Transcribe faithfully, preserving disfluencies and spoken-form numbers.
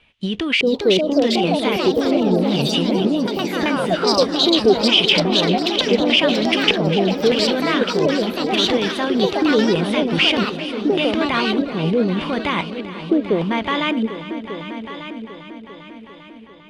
一度收回工作联赛不在我眼前赢，但此后一场开始沉沦，直到上轮主场任科维罗纳后，球队遭遇多轮联赛不胜，任多达五场未能破蛋，入伙麦巴拉尼。